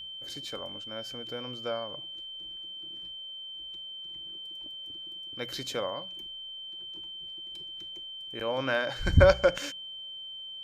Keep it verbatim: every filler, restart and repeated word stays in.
Křičela, možná se mi to jenom zdálo. Nekřičela? Jo, ne.